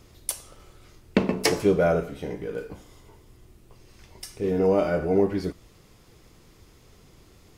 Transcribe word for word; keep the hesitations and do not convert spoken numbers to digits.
Don't feel bad if you can't get it. Okay, you know what? I have one more piece of